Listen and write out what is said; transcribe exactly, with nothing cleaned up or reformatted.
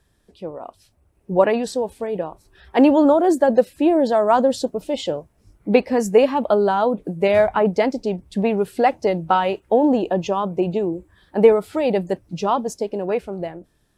insecure of? What are you so afraid of? And you will notice that the fears are rather superficial because they have allowed their identity to be reflected by only a job they do. And they're afraid if the job is taken away from them,